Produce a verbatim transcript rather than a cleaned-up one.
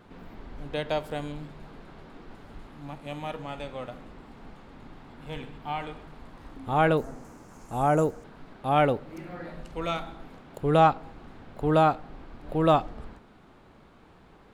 Data frame M R Madegowda ಹೇಳಿ. ಆಳು ಆಳು ಆಳು ಆಳು. ಕುಳ ಕುಳ ಕುಳ ಕುಳ.